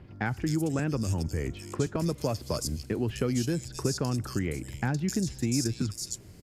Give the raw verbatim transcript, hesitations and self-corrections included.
After you will land on the home page, click on the plus button. It will show you this. Click on Create. As you can see, this is